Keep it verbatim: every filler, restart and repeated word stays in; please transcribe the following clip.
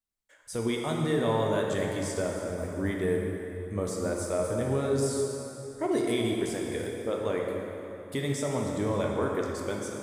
So we undid all that janky stuff and like redid most of that stuff, and it was probably eighty percent good, but like getting someone to do all that work is expensive.